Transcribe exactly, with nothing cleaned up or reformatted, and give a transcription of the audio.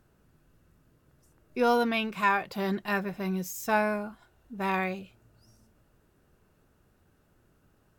You're the main character and everything is so very